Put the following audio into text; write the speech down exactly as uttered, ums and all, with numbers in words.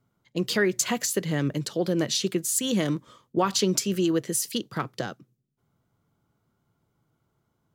and Carrie texted him and told him that she could see him watching T V with his feet propped up.